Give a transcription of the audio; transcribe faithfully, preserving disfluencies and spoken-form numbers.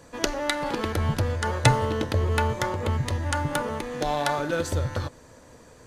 बालसखा